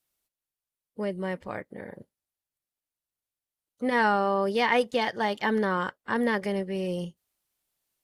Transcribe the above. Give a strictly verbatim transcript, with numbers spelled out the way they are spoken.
with my partner. No, yeah, I get like I'm not I'm not gonna be